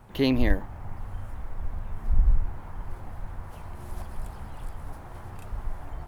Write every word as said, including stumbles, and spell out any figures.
came here.